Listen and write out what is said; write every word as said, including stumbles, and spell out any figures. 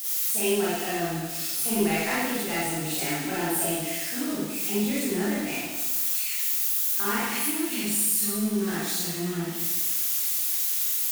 saying like, um, anyway, I think you guys understand what I'm saying. Oh, and here's another thing. I, I feel like I have so much that I want to